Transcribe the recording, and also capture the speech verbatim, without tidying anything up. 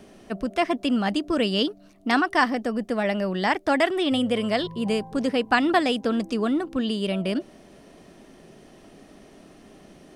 புத்தகத்தின் மதிப்புரையை நமக்காக தொகுத்து வழங்க உள்ளார். தொடர்ந்து இணைந்திருங்கள். இது புதுகை பண்பலை தொண்ணூற்றி ஒன்று புள்ளி இரண்டு.